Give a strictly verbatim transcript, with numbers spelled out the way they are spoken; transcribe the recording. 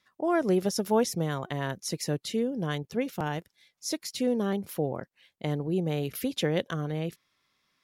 Or leave us a voicemail at six oh two, nine three five, six two nine four, and we may feature it on a